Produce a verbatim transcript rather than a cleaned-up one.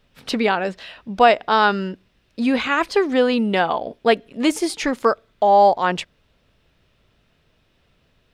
to be honest. But um, you have to really know, like, this is true for all entrepreneurs.